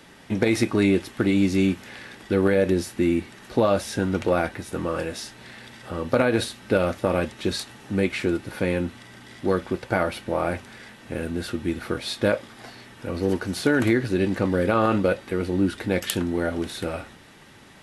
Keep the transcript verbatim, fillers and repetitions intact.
And basically it's pretty easy. The red is the plus and the black is the minus. Uh, but I just uh, thought I'd just make sure that the fan worked with the power supply, and this would be the first step. And I was a little concerned here because it didn't come right on, but there was a loose connection where I was uh,